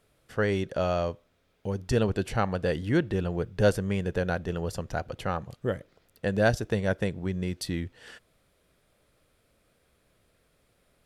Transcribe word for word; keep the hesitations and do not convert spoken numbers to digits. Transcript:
afraid of or dealing with the trauma that you're dealing with doesn't mean that they're not dealing with some type of trauma. Right. And that's the thing I think we need to